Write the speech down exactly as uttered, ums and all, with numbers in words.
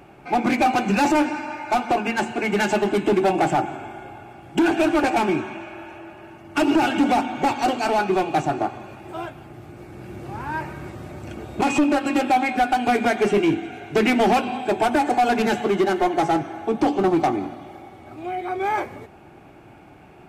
memberikan penjelasan, kantor dinas perizinan satu pintu di Pamekasan. Jelaskan kepada kami. Amdal juga gak karu-karuan di Pamekasan, Pak. Maksud dan tujuan kami datang baik-baik ke sini. Jadi mohon kepada Kepala Dinas Perizinan Pamekasan untuk menemui kami.